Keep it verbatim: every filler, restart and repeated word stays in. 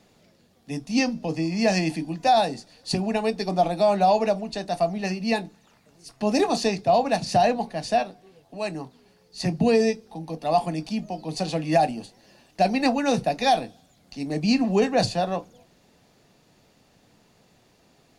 de tiempos, de días de dificultades. Seguramente cuando arrancaron la obra, muchas de estas familias dirían, ¿podremos hacer esta obra? ¿Sabemos qué hacer? Bueno, se puede con, con trabajo en equipo, con ser solidarios. También es bueno destacar que MEVIR vuelve a ser